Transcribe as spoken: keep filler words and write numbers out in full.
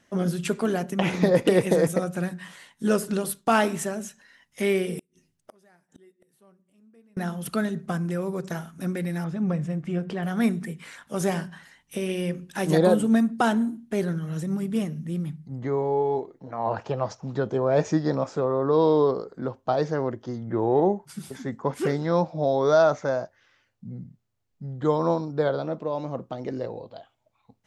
tomar su chocolate, imagínate que esa es otra. Los, los paisas, eh, o sea, le- son envenenados con el pan de Bogotá, envenenados en buen sentido, claramente. O sea, eh, allá Mira, consumen pan, pero no lo hacen muy bien, dime. yo, no, es que no, yo te voy a decir que no solo lo- los paisas, porque yo, que soy costeño, joda, o sea, yo no, de verdad no he probado mejor pan que el de Bogotá.